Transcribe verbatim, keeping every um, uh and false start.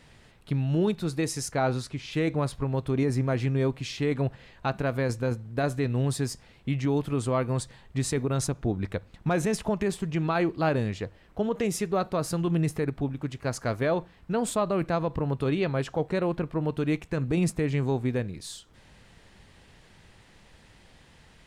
que muitos desses casos que chegam às promotorias, imagino eu que chegam através das, das denúncias e de outros órgãos de segurança pública. Mas nesse contexto de Maio Laranja, como tem sido a atuação do Ministério Público de Cascavel, não só da oitava promotoria, mas de qualquer outra promotoria que também esteja envolvida nisso?